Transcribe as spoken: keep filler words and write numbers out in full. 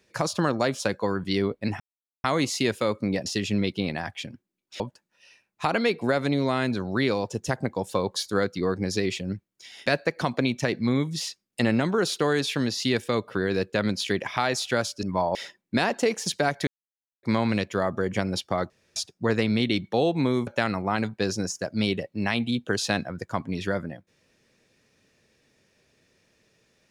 customer lifecycle review, and how a C F O can get decision-making in action. How to make revenue lines real to technical folks throughout the organization. Bet the company type moves, and a number of stories from his C F O career that demonstrate high stress involved. Matt takes us back to a moment at Drawbridge on this podcast where they made a bold move down a line of business that made ninety percent of the company's revenue.